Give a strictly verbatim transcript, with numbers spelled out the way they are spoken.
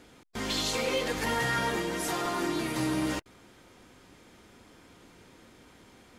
She depends on you.